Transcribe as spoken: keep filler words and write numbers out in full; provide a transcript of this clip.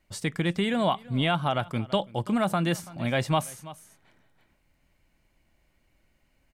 してくれているのは宮原くんと奥村さんです。お願いします。